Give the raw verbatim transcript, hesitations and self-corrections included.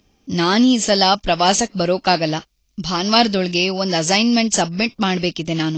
ನಾನ್ ಈ ಸಲ ಪ್ರವಾಸಕ್ ಬರೋಕ್ಕಾಗಲ್ಲ. ಭಾನ್ವಾರದೊಳ್ಗೆ ಒಂದ್ ಅಸೈನ್ಮೆಂಟ್ ಸಬ್ಮಿಟ್ ಮಾಡ್ಬೇಕಿದೆ ನಾನು.